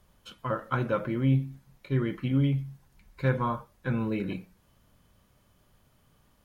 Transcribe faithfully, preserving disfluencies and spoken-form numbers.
are Ida Piri, Katy Perry, Keva, and Lily.